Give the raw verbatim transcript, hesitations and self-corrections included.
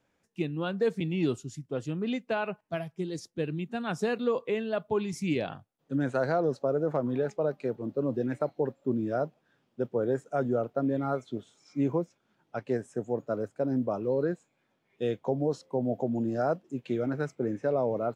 que no han definido su situación militar para que les permitan hacerlo en la policía. El mensaje a los padres de familia es para que de pronto nos den esa oportunidad de poder ayudar también a sus hijos a que se fortalezcan en valores eh, como, como comunidad y que vivan esa experiencia laboral.